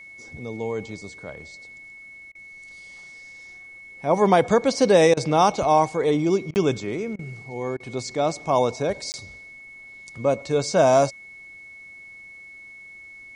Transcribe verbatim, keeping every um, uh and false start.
in the Lord Jesus Christ. However, my purpose today is not to offer a eulogy or to discuss politics, but to assess